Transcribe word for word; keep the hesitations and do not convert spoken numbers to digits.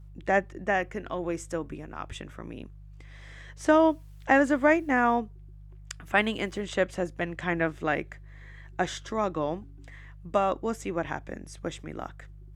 that that can always still be an option for me. So as of right now, finding internships has been kind of like a struggle, but we'll see what happens. Wish me luck.